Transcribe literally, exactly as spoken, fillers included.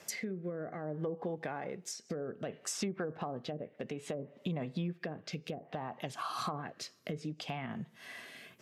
who were our local guides were like super apologetic, but they said, you know, you've got to get that as hot as you can.